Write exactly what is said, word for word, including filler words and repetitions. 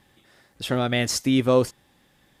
This is from my man Steve Oath.